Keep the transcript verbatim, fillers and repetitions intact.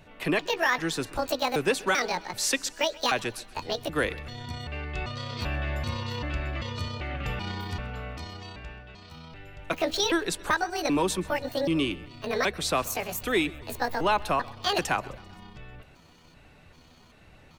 Connected Rogers has pulled together this roundup of six great gadgets that make the grade. A computer is probably the most important thing you need, and the Microsoft Surface three is both a laptop and a tablet.